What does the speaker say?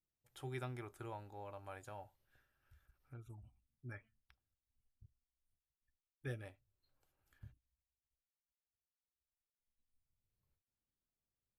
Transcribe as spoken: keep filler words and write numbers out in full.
조기 단계로 들어간 거란 말이죠. 그래서 네, 네네.